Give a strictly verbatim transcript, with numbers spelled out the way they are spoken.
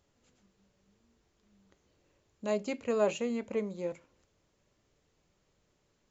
найди приложение премьер